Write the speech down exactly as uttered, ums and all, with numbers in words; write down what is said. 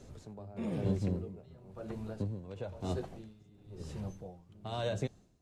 persembahan mm-hmm. saya sebelum yang paling last mm-hmm. konsert di Singapura. Ah ya, Sing-